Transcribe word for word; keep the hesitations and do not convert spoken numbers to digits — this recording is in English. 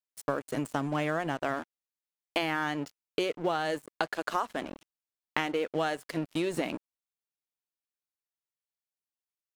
experts in some way or another. And it was a cacophony, and it was confusing.